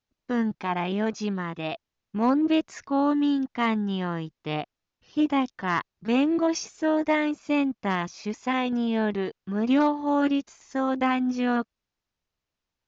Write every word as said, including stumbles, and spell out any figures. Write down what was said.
ぷんからよじまで、紋別公民館において、日高弁護士相談センター主催による無料法律相談所